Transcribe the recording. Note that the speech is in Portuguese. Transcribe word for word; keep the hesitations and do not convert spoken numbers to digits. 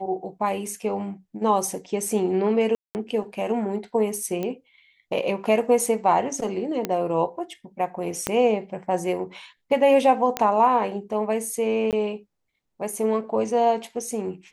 o, o país que eu, nossa, que assim, número um que eu quero muito conhecer, é, eu quero conhecer vários ali, né, da Europa, tipo, para conhecer, para fazer um, porque daí eu já vou estar lá, então vai ser, vai ser uma coisa, tipo assim,